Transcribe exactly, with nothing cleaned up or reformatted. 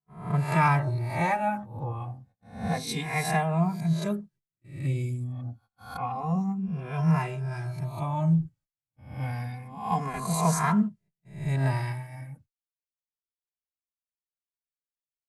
con trai của S đó, của là chị hay sao đó thăng chức, thì có người ông này là thằng con và ông này có so sánh, nên là